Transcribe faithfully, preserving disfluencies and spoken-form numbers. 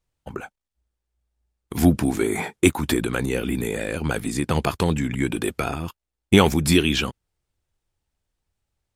Vous pouvez écouter de manière linéaire ma visite en partant du lieu de départ et en vous dirigeant